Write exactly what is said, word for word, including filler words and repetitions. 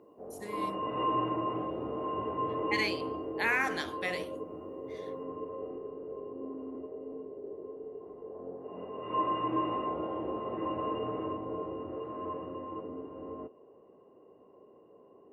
Sim. Peraí. Ah, não, peraí.